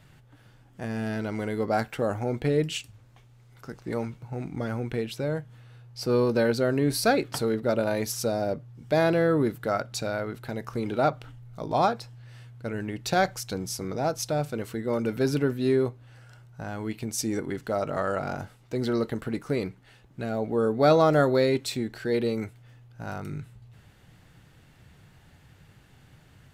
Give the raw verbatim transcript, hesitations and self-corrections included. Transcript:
And I'm going to go back to our home page. Click the home, home, my home page there. So there's our new site. So we've got a nice uh, banner. We've got uh, we've kind of cleaned it up a lot. Got our new text and some of that stuff. And if we go into visitor view, uh, we can see that we've got our uh, things are looking pretty clean. Now we're well on our way to creating um,